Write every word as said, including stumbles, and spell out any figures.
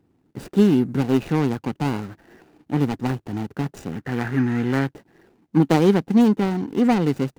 Ski, Brichot ja Cotard olivat vaihtaneet katseita ja hymyilleet, mutta eivät niinkään ivallisesti